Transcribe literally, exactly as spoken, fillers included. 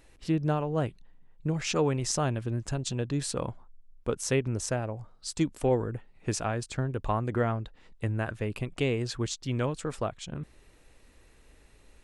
He did not alight, nor show any sign of an intention to do so, but sate in the saddle, stooped forward, his eyes turned upon the ground, in that vacant gaze which denotes reflection.